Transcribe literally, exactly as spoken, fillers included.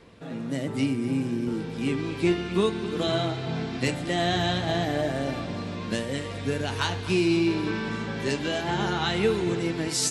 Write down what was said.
ناديك يمكن بكرة نتلاقى، بقدر حكي تبقى عيوني مش